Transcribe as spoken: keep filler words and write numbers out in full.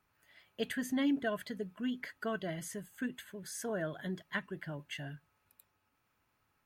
It was named after the Greek goddess of fruitful soil and agriculture.